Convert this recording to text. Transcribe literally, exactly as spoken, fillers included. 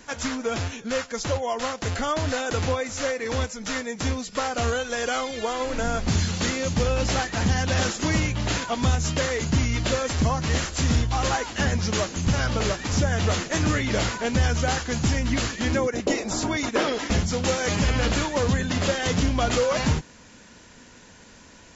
To the liquor store around the corner, the boys say they want some gin and juice, but I really don't wanna be a buzz like I had last week. I must stay deep, cause talk is cheap. I like Angela, Pamela, Sandra, and Rita, and as I continue, you know they're getting sweeter. So what can I do? I really bag you, my lord.